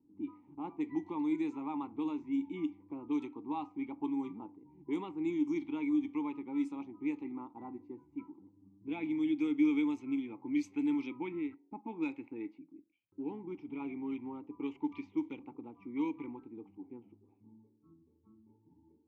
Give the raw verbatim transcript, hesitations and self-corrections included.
Atek bukvalno ide za vama, dolazi i kada dođe kod vas, vi ga ponovo imate. Veoma zanimljiv glitch, dragi ljudi, probajte ga vi sa vašim prijateljima, a radit će sigurno. Dragi moji ljudi, ovo je bilo veoma zanimljivo. Ako mislite da ne može bolje, pa pogledajte sljedeći glitch. U ovom glitchu, dragi moji ljudi, morate prvo skupiti super, tako da ću i ovo premotati dok skupljam super.